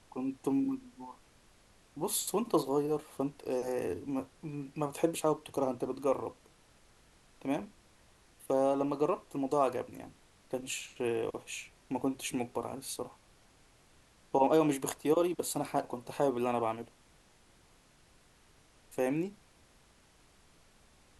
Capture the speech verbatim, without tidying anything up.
كنت م- بص، وانت صغير فانت آه، ما, ما بتحبش حاجة بتكرهها، انت بتجرب. تمام. فلما جربت الموضوع عجبني يعني، كانش آه، وحش، ما كنتش مجبر عليه الصراحة. هو ايوه مش باختياري، بس انا ح... كنت حابب اللي انا بعمله. فاهمني؟